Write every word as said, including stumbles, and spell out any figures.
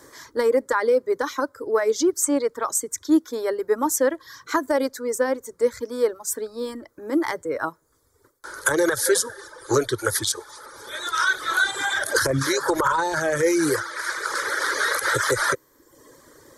ليرد عليه بضحك ويجيب سيرة رقصة كيكي يلي بمصر حذرت وزارة الداخلية المصريين من أدائها. أنا نفذه وأنتوا تنفذوه، خليكم معاها هي.